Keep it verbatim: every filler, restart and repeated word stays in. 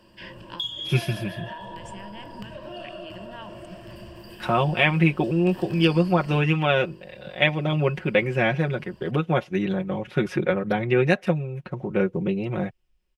Ờ, là sao thế? Mới có bước ngoặt gì, đúng không? Không, em thì cũng cũng nhiều bước ngoặt rồi, nhưng mà em vẫn đang muốn thử đánh giá xem là cái, cái bước ngoặt gì là nó thực sự là nó đáng nhớ nhất trong trong cuộc đời của mình ấy mà.